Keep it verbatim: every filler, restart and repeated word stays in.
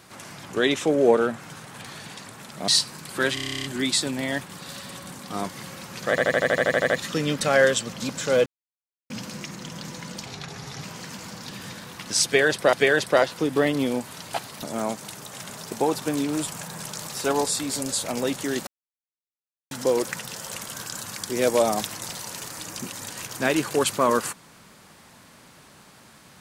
ready for water. Uh, fresh grease in there. Um, practically new tires with deep tread. The spare is, spare is practically brand new. Uh, the boat's been used several seasons on Lake Erie boat. We have a ninety horsepower